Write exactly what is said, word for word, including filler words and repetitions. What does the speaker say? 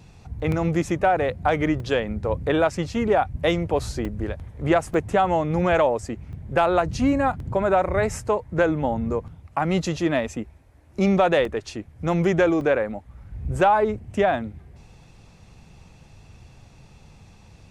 e non visitare Agrigento e la Sicilia è impossibile. Vi aspettiamo numerosi, dalla Cina come dal resto del mondo. Amici cinesi, invadeteci, non vi deluderemo. Zai Tian!